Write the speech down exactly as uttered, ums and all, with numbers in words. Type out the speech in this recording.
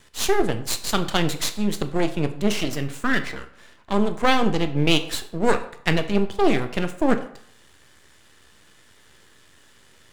Servants sometimes excuse the breaking of dishes and furniture on the ground that it makes work and that the employer can afford it.